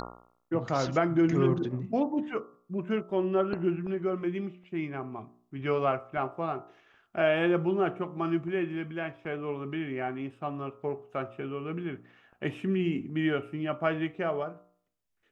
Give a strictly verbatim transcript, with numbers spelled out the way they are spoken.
Yok abi ben gözümle bu, bu, tür, bu tür konularda gözümle görmediğim hiçbir şeye inanmam. Videolar falan falan. Ee, bunlar çok manipüle edilebilen şeyler olabilir. Yani insanları korkutan şeyler olabilir. E şimdi biliyorsun yapay zeka var.